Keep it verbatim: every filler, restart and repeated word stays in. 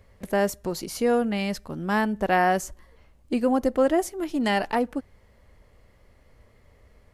ciertas posiciones, con mantras. Y como te podrás imaginar, hay